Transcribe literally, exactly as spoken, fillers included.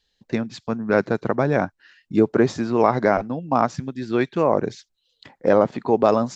tenho disponibilidade para trabalhar. E eu preciso largar no máximo dezoito horas. Ela ficou balançando